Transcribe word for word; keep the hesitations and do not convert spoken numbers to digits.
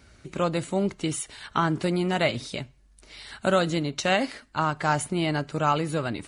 Prodefunctis Antonjina Rejhe. Rođeni Čeh, a kasnije naturalizovani